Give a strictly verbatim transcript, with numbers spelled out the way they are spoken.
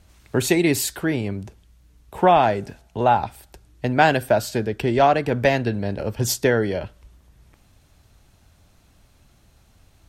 Mercedes screamed, cried, laughed, and manifested a chaotic abandonment of hysteria.